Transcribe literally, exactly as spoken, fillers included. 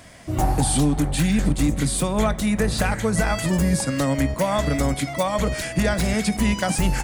Eu sou do tipo de pessoa que deixa a coisa fluir. Cê não me cobra, não te cobro, e a gente fica assim.